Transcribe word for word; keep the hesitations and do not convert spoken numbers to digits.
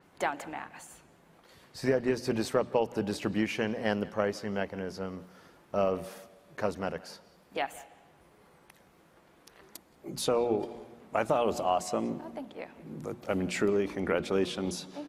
down to mass. So the idea is to disrupt both the distribution and the pricing mechanism of cosmetics. Yes. So I thought it was awesome. Oh, thank you. I mean, truly, congratulations.